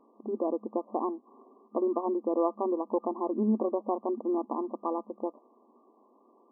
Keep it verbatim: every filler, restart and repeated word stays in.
dari Kejaksaan. Pelimpahan dijadwalkan dilakukan hari ini berdasarkan pernyataan Kepala Kejaksaan